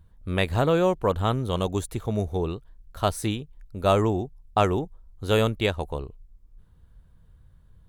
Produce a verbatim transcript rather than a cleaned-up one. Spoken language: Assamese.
মেঘালয়ৰ প্ৰধান জনগোষ্ঠীসমূহ হ'ল খাচী, গাৰো আৰু জয়ন্তীয়াসকল।